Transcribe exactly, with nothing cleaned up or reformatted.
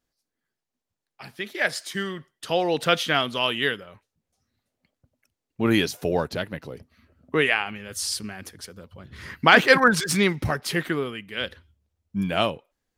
I think he has two total touchdowns all year, though. Well, he has four, technically. Well, yeah, I mean, that's semantics at that point. Mike Edwards isn't even particularly good. No.